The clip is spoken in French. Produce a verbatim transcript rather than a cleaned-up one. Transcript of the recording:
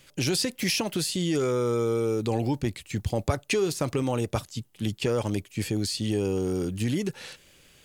Je sais que tu chantes aussi euh, dans le groupe et que tu prends pas que simplement les parties, les chœurs, mais que tu fais aussi euh, du lead.